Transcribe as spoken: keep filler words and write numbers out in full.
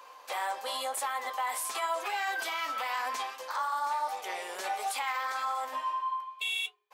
The wheels on the bus go round and round all through the town.